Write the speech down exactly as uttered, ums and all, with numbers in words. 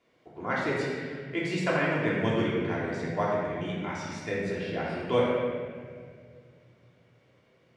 O cunoașteți? Există mai multe moduri în care se poate primi asistență și ajutor.